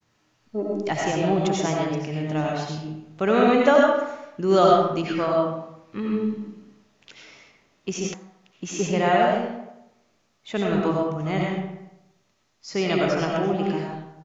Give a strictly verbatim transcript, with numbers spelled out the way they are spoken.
Hacía muchos años que no entraba allí. Por un momento dudó, dijo, mmm, ¿y si, ¿y si es grave? Yo no me puedo oponer. Soy una persona pública.